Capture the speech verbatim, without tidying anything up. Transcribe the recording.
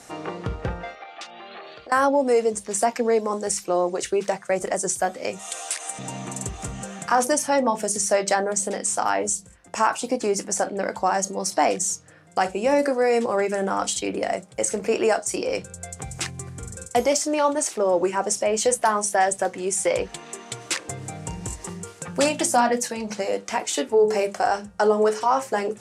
Now we'll move into the second room on this floor, which we've decorated as a study. As this home office is so generous in its size, perhaps you could use it for something that requires more space, like a yoga room or even an art studio. It's completely up to you. Additionally, on this floor, we have a spacious downstairs W C. We've decided to include textured wallpaper along with half-length